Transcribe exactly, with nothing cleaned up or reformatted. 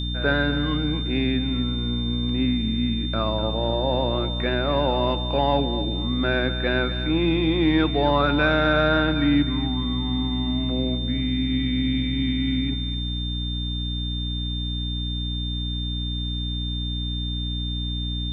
إني أراك وقومك في ضلال مبين